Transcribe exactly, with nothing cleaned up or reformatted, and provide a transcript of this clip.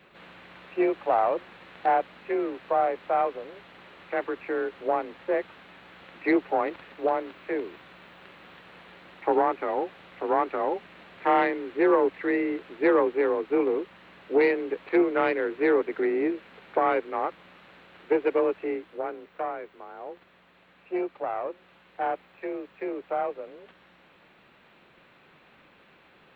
Few clouds at two five thousand, temperature one six, dew point one two. Toronto, Toronto, time zero three zero zero Zulu, wind two niner zero degrees, five knots, visibility one five miles, few clouds at two two thousand.